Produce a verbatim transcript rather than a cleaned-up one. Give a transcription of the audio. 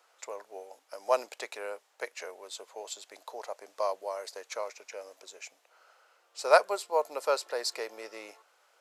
World War, and one particular picture was of horses being caught up in barbed wire as they charged a German position. So that was what in the first place gave me the